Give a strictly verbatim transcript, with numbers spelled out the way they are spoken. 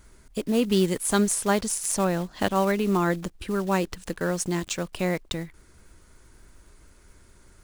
It may be that some slightest soil had already marred the pure white of the girl's natural character.